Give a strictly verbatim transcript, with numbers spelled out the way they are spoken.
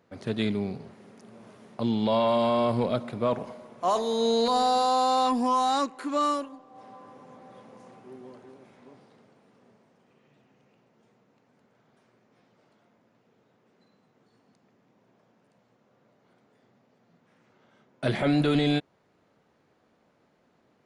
اعتدلوا. الله أكبر. الله أكبر. الحمد لله.